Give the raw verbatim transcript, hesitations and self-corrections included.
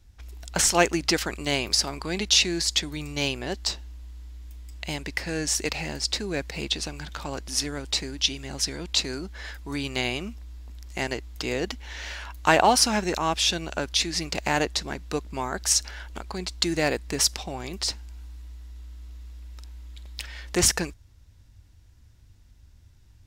a slightly different name. So I'm going to choose to rename it, and because it has two web pages, I'm going to call it zero two, Gmail zero two, rename, and it did. I also have the option of choosing to add it to my bookmarks. I'm not going to do that at this point. This con